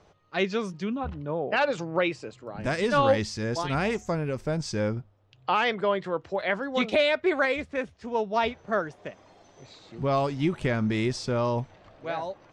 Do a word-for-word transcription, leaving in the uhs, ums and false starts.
I just do not know. That is racist, Ryan. That is no, racist, Ryan. and I find it offensive. I am going to report everyone. You can't be racist to a white person. Well, you can be, so. Well,